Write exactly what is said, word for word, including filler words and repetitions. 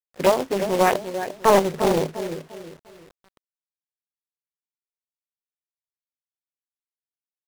Pero sin jugar a las escondidas.